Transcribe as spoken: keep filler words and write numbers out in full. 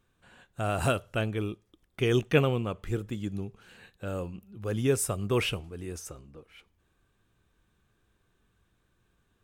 താങ്കൾ കേൾക്കണമെന്ന് അഭ്യർത്ഥിക്കുന്നു. വലിയ സന്തോഷം, വലിയ സന്തോഷം.